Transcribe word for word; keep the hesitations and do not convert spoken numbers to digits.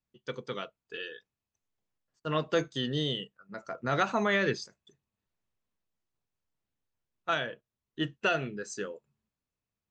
行ったことがあって、その時に、なんか、長浜屋でしたっけ？はい。行ったんですよ。